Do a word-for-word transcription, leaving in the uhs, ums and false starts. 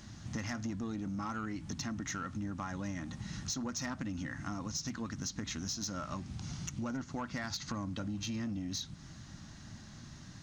that have the ability to moderate the temperature of nearby land. So what's happening here? Uh, let's take a look at this picture. This is a, a weather forecast from W G N News.